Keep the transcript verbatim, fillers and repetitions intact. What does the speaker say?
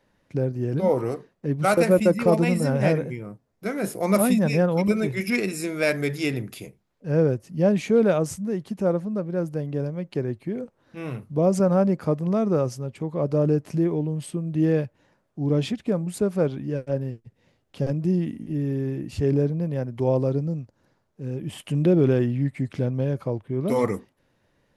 diyelim. Doğru. E bu Zaten sefer de fiziği ona kadının izin yani her vermiyor. Değil mi? Ona aynen fiziği, yani onu kadının gücü izin vermiyor diyelim ki. evet yani şöyle aslında iki tarafın da biraz dengelemek gerekiyor. Hı, Bazen hani kadınlar da aslında çok adaletli olunsun diye uğraşırken bu sefer yani kendi e, şeylerinin yani doğalarının e, üstünde böyle yük yüklenmeye kalkıyorlar. doğru.